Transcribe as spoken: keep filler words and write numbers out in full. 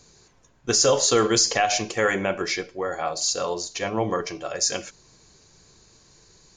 The self-service cash and carry membership warehouse sells general merchandise and